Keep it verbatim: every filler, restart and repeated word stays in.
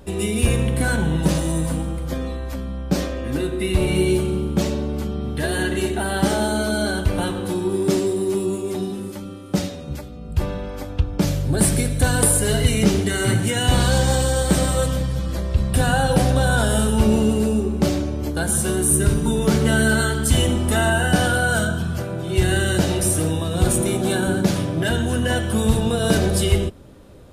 Inginkanmu lebih dari apapun, meski tak seindah yang kau mau, tak sesempurna cinta yang semestinya, namun aku mencintai.